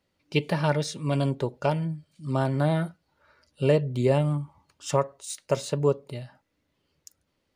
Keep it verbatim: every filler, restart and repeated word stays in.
Kita harus menentukan mana lead yang short tersebut ya.